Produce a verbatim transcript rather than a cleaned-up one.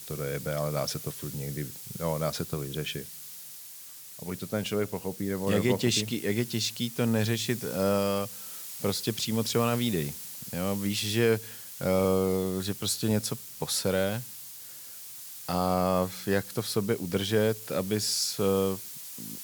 to dojebe, ale dá se to furt někdy, jo, dá se to vyřešit. A buď to ten člověk pochopí, nebo jak je těžký, jak je těžký to neřešit uh, prostě přímo třeba na výdej. Jo, víš, že, uh, že prostě něco posere a jak to v sobě udržet, abys uh,